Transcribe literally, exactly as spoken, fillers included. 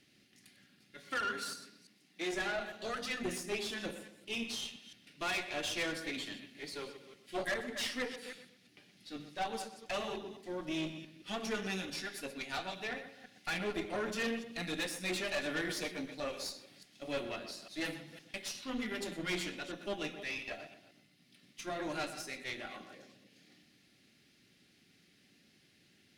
The first is our origin destination of each bike uh, share station. Okay, so for every trip, so that was L for the one hundred million trips that we have out there. I know the origin and the destination at the very second close of what it was. So you have extremely rich information. That's our public data. Toronto has the same data out there.